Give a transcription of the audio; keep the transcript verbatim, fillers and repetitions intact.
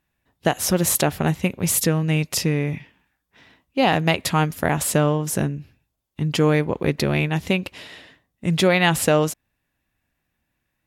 that sort of stuff. And I think we still need to, yeah, make time for ourselves and enjoy what we're doing. I think enjoying ourselves,